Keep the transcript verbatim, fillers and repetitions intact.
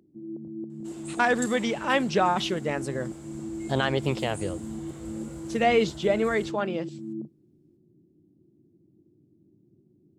Hi everybody, I'm Joshua Danziger. And I'm Ethan Canfield. Today is January twentieth.